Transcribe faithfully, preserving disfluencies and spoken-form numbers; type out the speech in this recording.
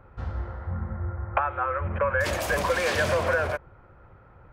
Alla rotor X, en kollega framför den.